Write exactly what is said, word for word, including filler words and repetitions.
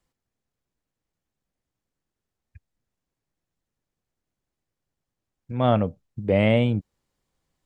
Mano, bem,